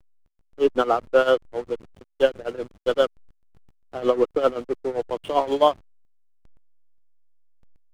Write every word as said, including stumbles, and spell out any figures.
سيدنا العباس موجود في الجامع عليه السلام. أهلا وسهلا بكم وما شاء الله